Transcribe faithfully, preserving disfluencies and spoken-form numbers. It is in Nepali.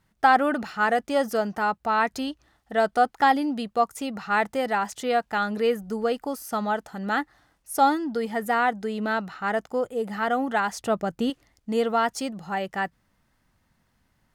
सत्तारूढ भारतीय जनता पार्टी र तत्कालीन विपक्षी भारतीय राष्ट्रिय काङ्ग्रेस दुवैको समर्थनमा सन् दुई हजार दुईमा भारतको एघारौँ राष्ट्रपति निर्वाचित भएका थिए।